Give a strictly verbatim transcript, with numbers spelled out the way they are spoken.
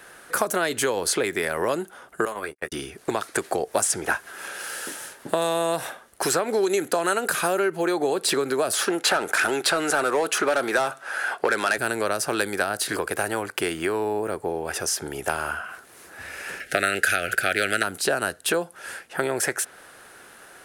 커튼 아이 조 슬레이드의 런, 런어웨이까지 음악 듣고 왔습니다. 어, 구삼구구 님, 떠나는 가을을 보려고 직원들과 순창 강천산으로 출발합니다. 오랜만에 가는 거라 설렙니다. 즐겁게 다녀올게요 라고 하셨습니다. 떠나는 가을, 가을이 얼마 남지 않았죠? 형형색